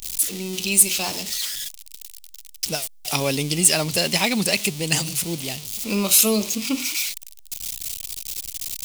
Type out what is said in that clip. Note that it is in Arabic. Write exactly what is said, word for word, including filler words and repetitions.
الانجليزي فعلا. لا هو الانجليزي انا مت... دي حاجه متاكد منها المفروض يعني. المفروض